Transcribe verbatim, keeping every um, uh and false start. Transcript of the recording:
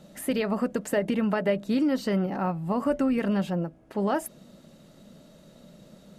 Сире вахыт тупса бирим бада килнежен, вахыт уйырнежен. Пулас